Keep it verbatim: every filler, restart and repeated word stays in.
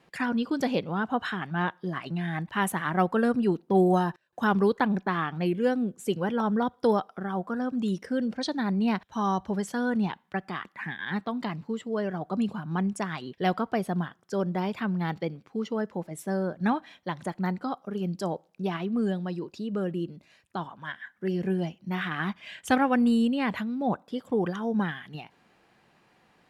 คราวนี้คุณจะเห็นว่าพอผ่านมาหลายงานภาษาเราก็เริ่มอยู่ตัวความรู้ต่างๆในเรื่องสิ่งแวดล้อมรอบตัวเราก็เริ่มดีขึ้นเพราะฉะนั้นเนี่ยพอ Professor เนี่ยประกาศหาต้องการผู้ช่วยเราก็มีความมั่นใจแล้วก็ไปสมัครจนได้ทำงานเป็นผู้ช่วย Professor เนาะหลังจากนั้นก็เรียนจบย้ายเมืองมาอยู่ที่เบอร์ลินต่อมาเรื่อยๆนะคะสำหรับวันนี้เนี่ยทั้งหมดที่ครูเล่ามาเนี่ย